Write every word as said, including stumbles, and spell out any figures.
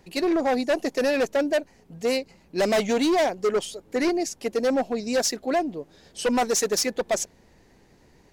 Quieren los habitantes tener el estándar de la mayoría de los trenes que tenemos hoy día circulando. Son más de setecientos pasajeros.